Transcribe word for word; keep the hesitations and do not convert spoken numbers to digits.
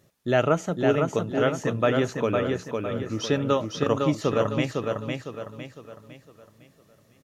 La raza puede la raza encontrarse en varios colores, colores incluyendo rojizo, bermejo, bermejo, bermejo, bermejo, bermejo.